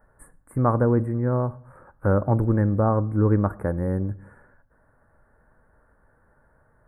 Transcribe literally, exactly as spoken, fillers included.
Tim Hardaway junior, euh, Andrew Nembhard, Lauri Markkanen.